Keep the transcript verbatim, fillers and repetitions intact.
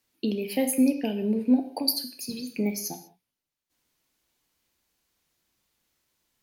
Il est fasciné par le mouvement constructiviste naissant.